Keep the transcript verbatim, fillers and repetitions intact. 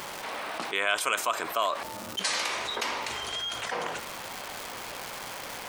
Yeah, that's what I fucking thought.